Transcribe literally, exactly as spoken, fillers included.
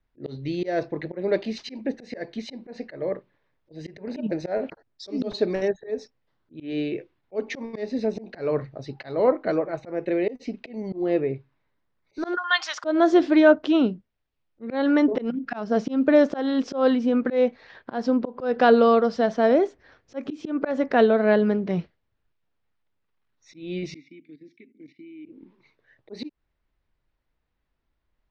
los días, porque por ejemplo aquí siempre está, aquí siempre hace calor. O sea, si te pones a Sí, pensar, son sí, doce meses y ocho meses hacen calor, así calor, calor, hasta me atrevería a decir que nueve. no, no manches, cuando hace frío aquí. Realmente nunca, o sea, siempre sale el sol y siempre hace un poco de calor, o sea, ¿sabes? O sea, aquí siempre hace calor realmente. Sí, sí, sí, pues es que pues sí, pues sí,